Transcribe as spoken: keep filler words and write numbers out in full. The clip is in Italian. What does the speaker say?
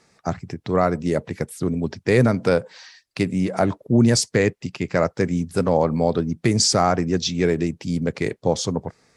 architetturale di applicazioni multi-tenant che di alcuni aspetti che caratterizzano il modo di pensare e di agire dei team che possono